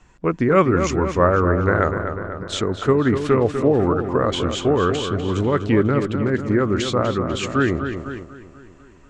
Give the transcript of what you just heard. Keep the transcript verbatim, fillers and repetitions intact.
But the others were firing now, so Cody fell forward across his horse and was lucky enough to make the other side of the stream.